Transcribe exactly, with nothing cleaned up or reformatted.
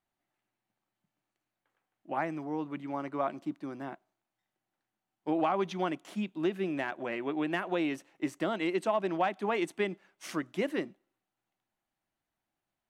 Why in the world would you want to go out and keep doing that? Well, why would you want to keep living that way when that way is, is done? It's all been wiped away. It's been forgiven.